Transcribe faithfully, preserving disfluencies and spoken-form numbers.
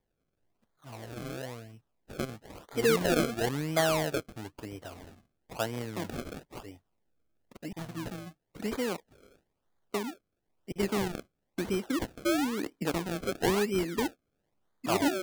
이름은 원날 같은 느낌이다. 관일로 거의. 그래서 좀 이제도 우리 선생님이라고 어울리는데 이런